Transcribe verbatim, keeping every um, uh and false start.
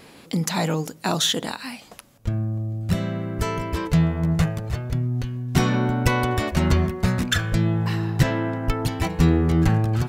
entitled El Shaddai.